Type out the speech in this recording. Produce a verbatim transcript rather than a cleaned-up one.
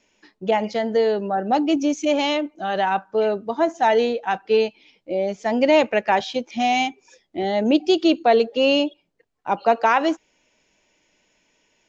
ज्ञानचंद मर्मज्ञ जी से है और आप बहुत सारी आपके संग्रह प्रकाशित हैं। मिट्टी की पलकें आपका काव्य